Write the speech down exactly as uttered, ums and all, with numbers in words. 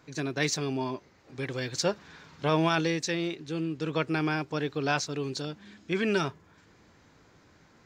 एकजना दाइसँग म भेट भएको छ र उहाँले चाहिँ जुन दुर्घटनामा परेको लासहरू हुन्छ विभिन्न